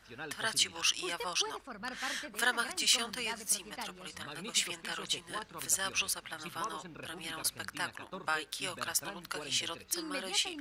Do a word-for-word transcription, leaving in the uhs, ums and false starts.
Racibórz i Jaworzno. W ramach dziesiątej edycji Metropolitalnego Święta Rodziny w Zabrzu zaplanowano premierę spektaklu Bajki o krasnoludkach i sierotce Marysi.